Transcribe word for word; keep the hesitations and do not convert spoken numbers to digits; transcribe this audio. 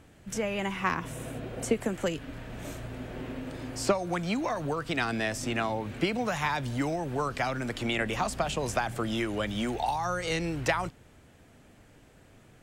day and a half to complete. So when you are working on this, you know, be able to have your work out in the community, how special is that for you when you are in downtown?